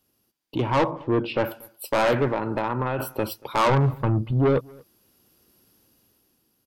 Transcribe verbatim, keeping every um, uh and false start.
Die Hauptwirtschaftszweige waren damals das Brauen von Bier